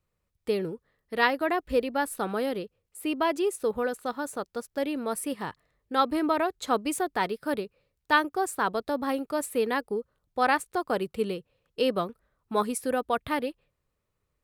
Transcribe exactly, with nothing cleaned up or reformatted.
ତେଣୁ ରାୟଗଡ଼ା ଫେରିବା ସମୟରେ ଶିବାଜୀ ଷୋହଳ ଶହ ସତସ୍ତରି ମସିହା ନଭେମ୍ବର ଛବିଶ ତାରିଖରେ ତାଙ୍କ ସାବତ ଭାଇଙ୍କ ସେନାକୁ ପରାସ୍ତ କରିଥିଲେ ଏବଂ ମହୀଶୂର ପଠାରେ